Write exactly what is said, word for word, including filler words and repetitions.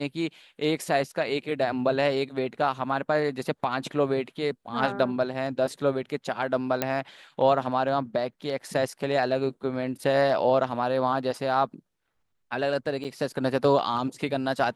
हैं कि एक साइज का एक ही डंबल है, एक वेट का। हमारे पास जैसे पाँच किलो वेट के पांच हाँ। डंबल हैं, दस किलो वेट के चार डंबल हैं। और हमारे वहाँ बैक की एक्सरसाइज के लिए अलग इक्विपमेंट्स है। और हमारे वहाँ जैसे आप अलग अलग तरह की एक्सरसाइज करना चाहते हो, आर्म्स की करना चाहते